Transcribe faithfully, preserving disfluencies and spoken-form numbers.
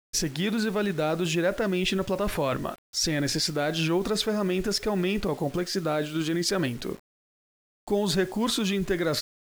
seguidos e validados diretamente na plataforma, sem a necessidade de outras ferramentas que aumentam a complexidade do gerenciamento. Com os recursos de integração